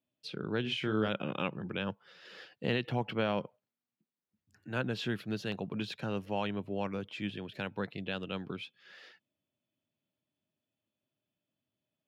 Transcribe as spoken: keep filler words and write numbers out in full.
or Register. I, I don't remember now. And it talked about, not necessarily from this angle, but just kind of the volume of water that's using was kind of breaking down the numbers.